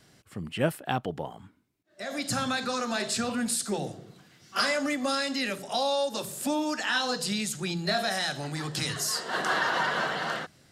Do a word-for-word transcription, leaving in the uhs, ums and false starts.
From Jeff Applebaum. Every time I go to my children's school, I am reminded of all the food allergies we never had when we were kids.